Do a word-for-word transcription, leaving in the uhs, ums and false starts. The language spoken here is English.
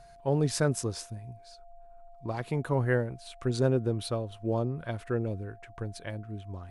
Only senseless things, lacking coherence, presented themselves one after another to Prince Andrew's mind.